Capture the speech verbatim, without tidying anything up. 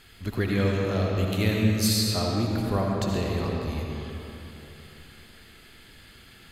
Vic Radio uh, begins a week from today on the